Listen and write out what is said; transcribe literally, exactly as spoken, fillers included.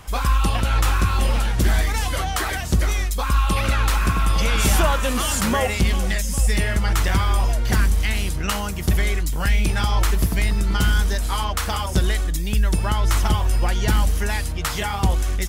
Southern smoke. Ready if necessary, my dog. Cock aim, blowing your fading brain off. Defend minds at all costs. I let the Nina Ross talk while y'all flap your jaws. It's